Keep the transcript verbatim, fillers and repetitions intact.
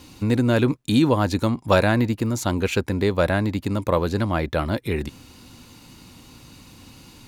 എന്നിരുന്നാലും, ഈ വാചകം വരാനിരിക്കുന്ന സംഘർഷത്തിന്റെ വരാനിരിക്കുന്ന പ്രവചനമായിട്ടാണ് എഴുതി